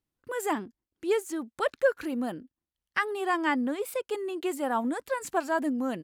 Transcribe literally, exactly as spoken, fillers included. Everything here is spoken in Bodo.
मोजां! बेयो जोबोद गोख्रैमोन। आंनि राङा नै सेकेन्डनि गेजेरावनो ट्रेन्सफार जादोंमोन।